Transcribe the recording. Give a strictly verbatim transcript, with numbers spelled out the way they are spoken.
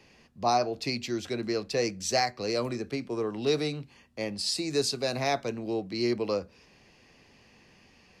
Bible teacher is going to be able to tell you exactly. Only the people that are living and see this event happen will be able to